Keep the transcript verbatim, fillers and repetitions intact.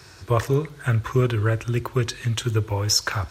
bottle and pour the red liquid into the boy's cup.